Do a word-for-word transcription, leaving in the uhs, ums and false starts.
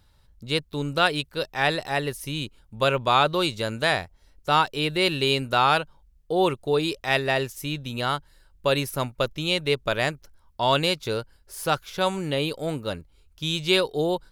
जे तुं'दा इक L L C बरबाद होई जंदा ऐ, तां एह्‌दे लेनदार होर कोई एल एल सी दियां परिसंपत्तियें दे परैंत्त औने च सक्षम नेईं होङन की जे ओह्